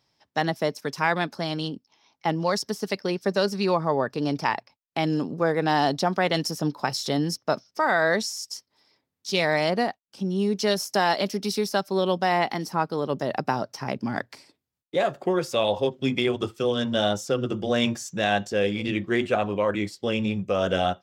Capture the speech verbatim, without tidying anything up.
benefits, retirement planning, and more specifically for those of you who are working in tech. And we're going to jump right into some questions. But first, Jared, can you just uh, introduce yourself a little bit and talk a little bit about Tidemark? Yeah, of course. I'll hopefully be able to fill in uh, some of the blanks that uh, you did a great job of already explaining. But uh,